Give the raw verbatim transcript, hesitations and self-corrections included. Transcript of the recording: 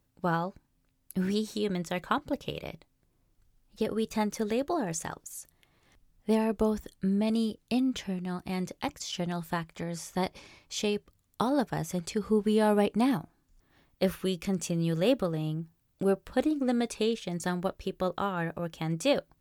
Well, we humans are complicated, yet we tend to label ourselves. There are both many internal and external factors that shape all of us into who we are right now. If we continue labeling, we're putting limitations on what people are or can do.